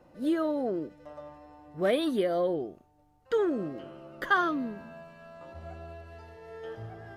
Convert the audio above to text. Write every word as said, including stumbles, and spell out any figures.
忧，唯有杜康。